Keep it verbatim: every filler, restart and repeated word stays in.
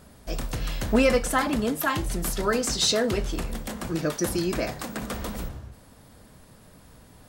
We have exciting insights and stories to share with you. We hope to see you there.